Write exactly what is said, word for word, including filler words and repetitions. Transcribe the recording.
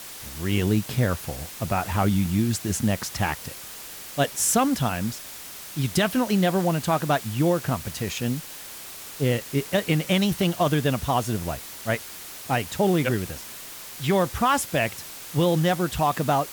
really careful about how you use this next tactic. But sometimes you definitely never want to talk about your competition in anything other than a positive light, right? I totally agree yep. with this. Your prospect will never talk about